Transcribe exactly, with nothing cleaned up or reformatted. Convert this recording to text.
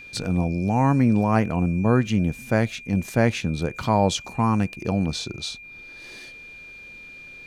It's an alarming light on emerging infec- infections that cause chronic illnesses.